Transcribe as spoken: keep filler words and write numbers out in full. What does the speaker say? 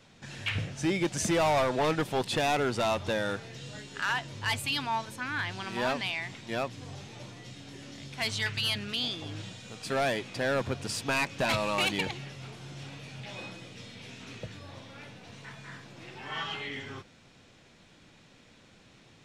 So you get to see all our wonderful chatters out there. I, I see them all the time when I'm yep. on there. Yep. Because you're being mean. That's right. Tara put the smack down on you.